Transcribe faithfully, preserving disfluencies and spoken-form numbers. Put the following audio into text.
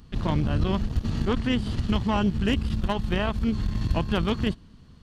kommt. Also wirklich nochmal einen Blick drauf werfen, ob da wirklich